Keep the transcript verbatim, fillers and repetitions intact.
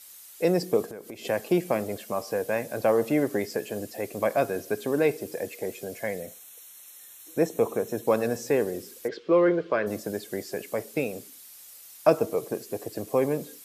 In this booklet, we share key findings from our survey and our review of research undertaken by others that are related to education and training. This booklet is one in a series, exploring the findings of this research by theme. Other booklets look at employment,